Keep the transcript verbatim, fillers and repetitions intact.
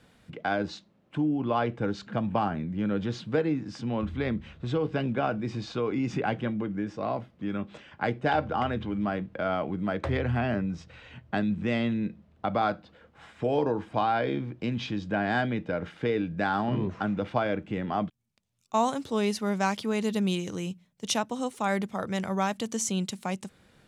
as two lighters combined, you know, just very small flame. So thank God this is so easy. I can put this off, you know. I tapped on it with my uh, with my bare hands, and then about four or five inches diameter fell down. Oof. And the fire came up. All employees were evacuated immediately. The Chapel Hill Fire Department arrived at the scene to fight the